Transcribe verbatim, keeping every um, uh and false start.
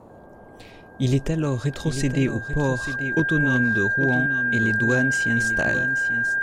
Il est alors rétrocédé au port autonome de Rouen et les douanes s'y installent.